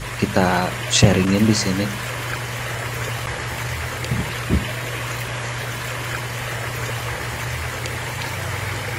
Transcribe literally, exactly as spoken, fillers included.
kita sharingin di sini.